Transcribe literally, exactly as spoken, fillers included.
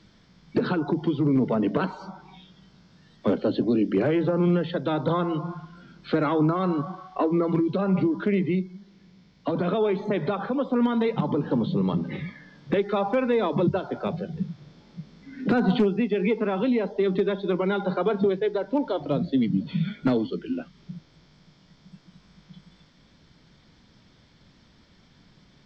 د خلکو په زړونو باندې بس او تاسو ګورئ بیا یې ځانونه شدادان فرعونان او نمرودان جوړ کړي دي او دغه وایي صاحب دا ښه مسلمان دی او بل ښه مسلمان دی دی کافر دی او بل داسې کافر دی تاسو چې اوس دې جرګې ته راغلي یاست یو چې دا چې در باندې هلته خبر چې وایي صاحب دا ټول کافران سوي دي نعوذ بالله